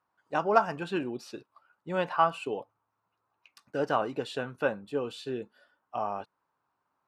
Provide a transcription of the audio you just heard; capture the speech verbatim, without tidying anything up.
亚伯拉罕就是如此，因为他所得到一个身份就是啊、呃，